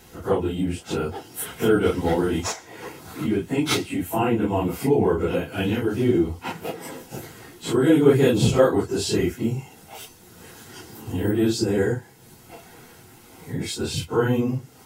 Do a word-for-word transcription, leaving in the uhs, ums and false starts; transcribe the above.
I probably used a third of them already. You would think that you find them on the floor, but I, I never do. So we're going to go ahead and start with the safety. There it is there. Here's the spring.